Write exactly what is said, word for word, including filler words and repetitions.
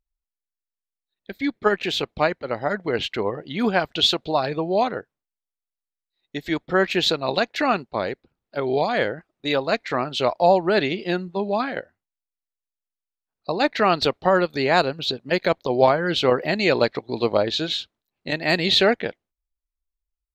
If you purchase a pipe at a hardware store, you have to supply the water. If you purchase an electron pipe, a wire, the electrons are already in the wire. Electrons are part of the atoms that make up the wires or any electrical devices in any circuit.